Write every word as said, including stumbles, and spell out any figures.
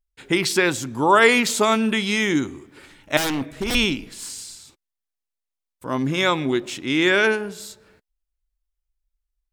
He says, grace unto you and peace from him which is,